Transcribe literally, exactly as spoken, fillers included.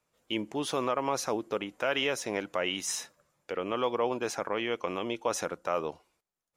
Impuso normas autoritarias en el país, pero no logró un desarrollo económico acertado.